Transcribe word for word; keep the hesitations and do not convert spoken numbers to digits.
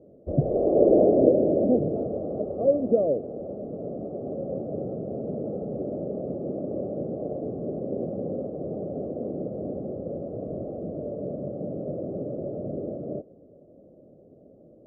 own goal.